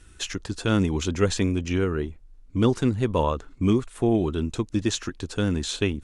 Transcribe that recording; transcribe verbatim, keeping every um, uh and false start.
District Attorney was addressing the jury. Milton Hibbard moved forward and took the District Attorney's seat.